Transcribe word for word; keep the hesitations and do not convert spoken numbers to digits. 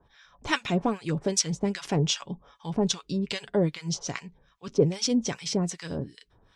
碳排放有分成三个范畴，范畴一跟二跟三。我简单先讲一下这个